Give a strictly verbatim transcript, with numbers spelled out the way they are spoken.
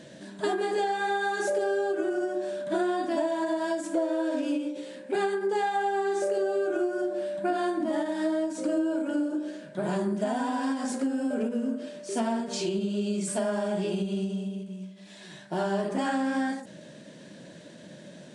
Amadas guru, adas bahi, Ramdas guru, Ramdas guru, Ramdas guru, Sachi sahi, adas